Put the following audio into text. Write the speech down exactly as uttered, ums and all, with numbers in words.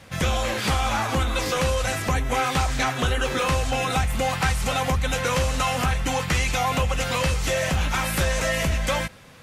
Go hard, I run the show, that's right, while I've got money to blow. More lights, more ice when I walk in the door. No hype, do it big all over the globe, yeah, I said it.